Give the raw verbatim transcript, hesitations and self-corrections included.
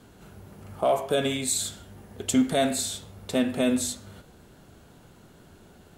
half pennies, a two pence, ten pence,